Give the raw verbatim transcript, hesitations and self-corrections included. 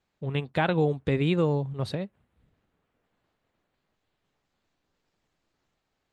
Un encargo, un pedido, no sé.